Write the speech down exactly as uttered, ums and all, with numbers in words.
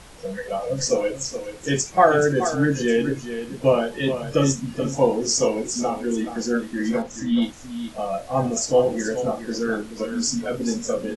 So it's it's hard, it's rigid, but it doesn't decompose, so it's not really preserved here. You don't see uh, on the skull here, it's not preserved, but you see evidence of it